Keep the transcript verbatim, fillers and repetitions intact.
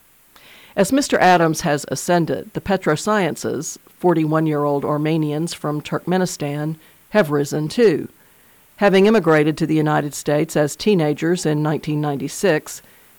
As Mister Adams has ascended, the petrosciences, forty-one-year-old Armenians from Turkmenistan, have risen too. Having immigrated to the United States as teenagers in nineteen ninety-six,